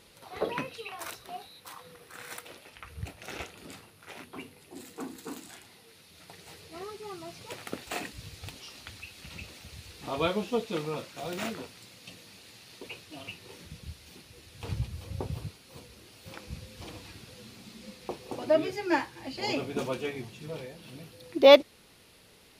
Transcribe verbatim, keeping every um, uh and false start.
Havaya mı sokacağız Murat? Havaya nerede? O da bizim şey. Orada bir de bacak gibi bir şey var ya. Dede.